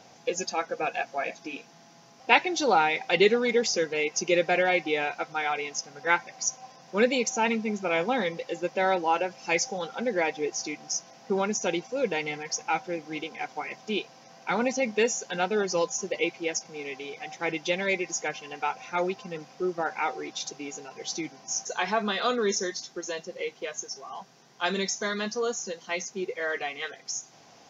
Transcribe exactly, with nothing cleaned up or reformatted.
is a talk about F Y F D. Back in July, I did a reader survey to get a better idea of my audience demographics. One of the exciting things that I learned is that there are a lot of high school and undergraduate students who want to study fluid dynamics after reading F Y F D. I want to take this and other results to the A P S community and try to generate a discussion about how we can improve our outreach to these and other students. I have my own research to present at A P S as well. I'm an experimentalist in high-speed aerodynamics.